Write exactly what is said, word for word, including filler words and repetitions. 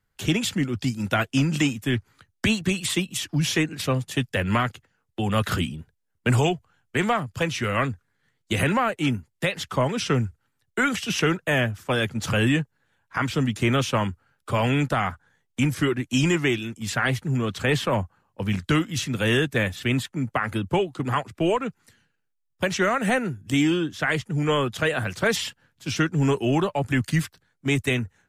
kendingsmelodien, der indledte B B C's udsendelser til Danmark under krigen. Men hov, hvem var prins Jørgen? Ja, han var en dansk kongesøn, yngste søn af Frederik den tredje, ham som vi kender som kongen, der indførte enevælden i seksten tres og, og ville dø i sin rede, da svensken bankede på Københavns porte. Prins Jørgen, han levede seksten treoghalvtreds til sytten nul otte og blev gift med den